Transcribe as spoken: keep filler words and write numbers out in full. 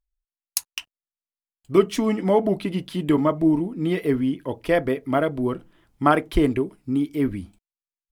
Dho chuny ma obuki gi kido ma buru nie ewi okebe marabuor mar kendo ni ewi